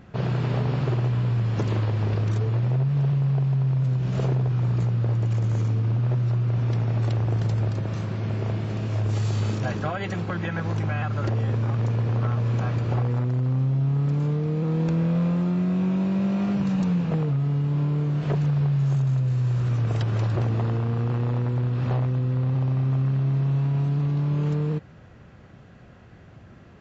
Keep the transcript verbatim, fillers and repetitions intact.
Dai, togliti un po' il B M W di merda da dietro. Ah, dai.